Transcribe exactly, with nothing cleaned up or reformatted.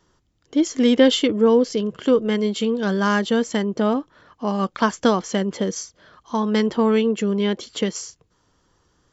these leadership roles include managing a larger centre or a cluster of centres or mentoring junior teachers